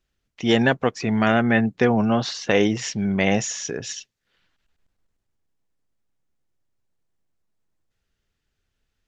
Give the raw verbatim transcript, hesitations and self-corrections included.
Tiene aproximadamente unos seis meses.